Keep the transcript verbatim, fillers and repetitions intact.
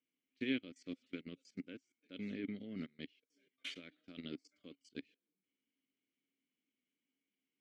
Tera-Software nutzen lässt, dann eben ohne mich, sagt Hannes trotzig.